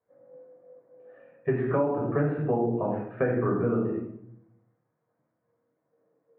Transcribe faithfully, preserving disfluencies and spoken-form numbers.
It's called the principle of favorability.